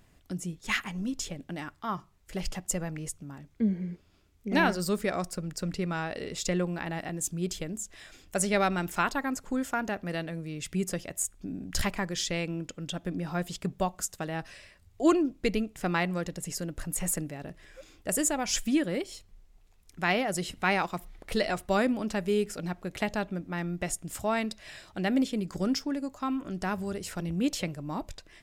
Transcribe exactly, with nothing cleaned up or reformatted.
Und sie, ja, ein Mädchen. Und er, oh, vielleicht klappt es ja beim nächsten Mal. Mhm. Ja. Ja, also so viel auch zum, zum Thema Stellung einer, eines Mädchens. Was ich aber an meinem Vater ganz cool fand, der hat mir dann irgendwie Spielzeug als Trecker geschenkt und hat mit mir häufig geboxt, weil er unbedingt vermeiden wollte, dass ich so eine Prinzessin werde. Das ist aber schwierig, weil, also ich war ja auch auf, auf Bäumen unterwegs und habe geklettert mit meinem besten Freund. Und dann bin ich in die Grundschule gekommen und da wurde ich von den Mädchen gemobbt,